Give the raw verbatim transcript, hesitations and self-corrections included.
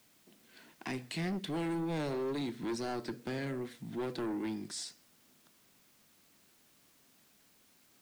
I can't very well live without a pair of water wings.